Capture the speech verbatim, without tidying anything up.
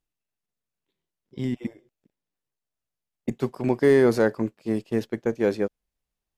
Y, y tú como que, o sea, ¿con qué, qué expectativas hacías?